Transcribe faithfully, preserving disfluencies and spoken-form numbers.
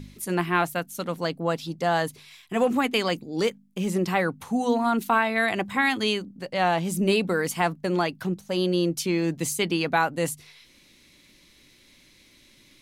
It's in the house. That's sort of like what he does. And at one point, they like lit his entire pool on fire. And apparently, uh, his neighbors have been like complaining to the city about this.